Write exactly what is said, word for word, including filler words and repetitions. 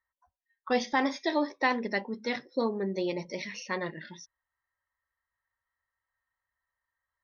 Roedd ffenestr lydan gyda gwydr plwm ynddi yn edrych allan ar yr ysgol.